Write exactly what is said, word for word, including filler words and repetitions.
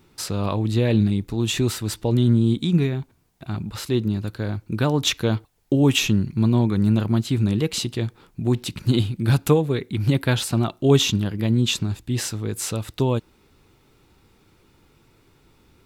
аудиальный получился в исполнении Игоря. Последняя такая галочка. Очень много ненормативной лексики, будьте к ней готовы, и мне кажется, она очень органично вписывается в то,